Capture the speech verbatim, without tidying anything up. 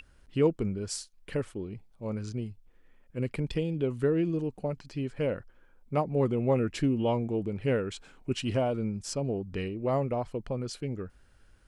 He opened this carefully on his knee, and it contained a very little quantity of hair, not more than one or two long golden hairs, which he had in some old day wound off upon his finger.